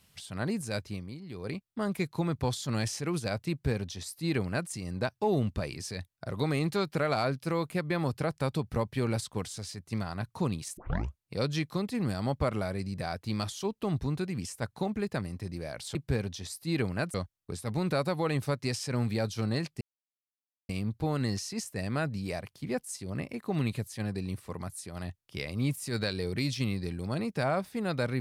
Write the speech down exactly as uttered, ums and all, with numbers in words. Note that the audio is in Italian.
personalizzati e migliori, ma anche come possono essere usati per gestire un'azienda o un paese. Argomento, tra l'altro, che abbiamo trattato proprio la scorsa settimana con Istio. E oggi continuiamo a parlare di dati, ma sotto un punto di vista completamente diverso. Per gestire un'azienda, questa puntata vuole infatti essere un viaggio nel tempo nel sistema di archiviazione e comunicazione dell'informazione, che ha inizio dalle origini dell'umanità fino ad arrivare